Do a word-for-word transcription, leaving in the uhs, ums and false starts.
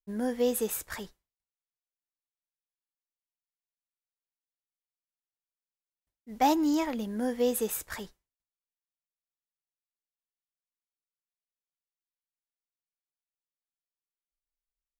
mauvais esprit. Bannir les mauvais esprits.